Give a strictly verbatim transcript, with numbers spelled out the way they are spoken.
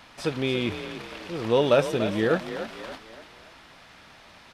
It took me a little less than a year.